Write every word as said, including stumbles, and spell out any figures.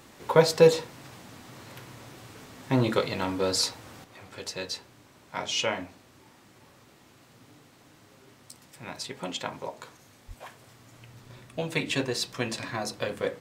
requested, and you got your numbers inputted as shown. And that's your punch down block. One feature this printer has over